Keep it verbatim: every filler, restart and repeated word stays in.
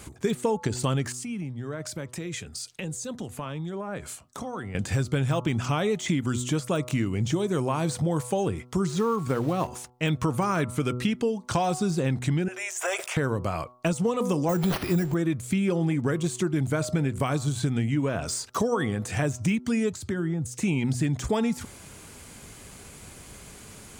They focus on exceeding your expectations and simplifying your life. Corient has been helping high achievers just like you enjoy their lives more fully, preserve their wealth, and provide for the people, causes, and communities they care about. As one of the largest integrated fee-only registered investment advisors in the U S, Corient has deeply experienced teams in twenty-three